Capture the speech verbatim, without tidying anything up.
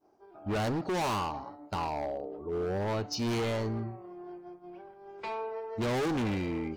悬挂岛罗间。有女